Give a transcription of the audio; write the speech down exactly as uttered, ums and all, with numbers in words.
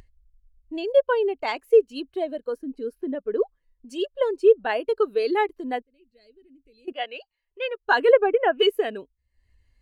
నిండిపోయిన taxi jeep driver కోసం చూస్తున్నప్పుడు, జీప్లోంచి బయటకు వేళ్ళాడుతున్నతనే డ్రైవర్ అని తెలియగానే నేను పగలబడి నవ్వేశాను.